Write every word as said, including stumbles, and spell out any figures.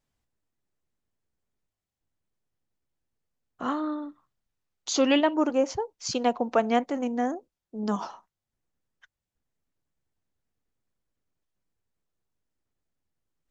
Ah, ¿solo la hamburguesa? ¿Sin acompañante ni nada? No.